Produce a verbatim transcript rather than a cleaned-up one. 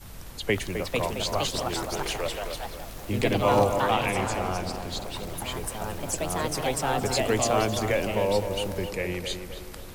It's patreon dot com slash you can get involved at any time. It's a great time. It's a great time. It's a great time to get involved with some big games.